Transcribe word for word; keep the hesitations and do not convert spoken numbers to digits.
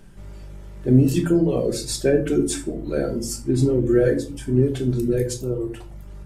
The musical note is stayed to its full length, with no breaks between it and the next note.